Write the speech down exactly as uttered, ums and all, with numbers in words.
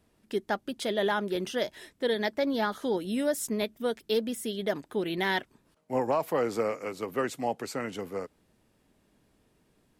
தப்பிச் செல்லலாம் என்று திரு நெத்தன்யாகு யூ எஸ் நெட்வொர்க் ஏபிசியிடம் கூறினார். Well, Rafah is a, is a very small percentage of uh,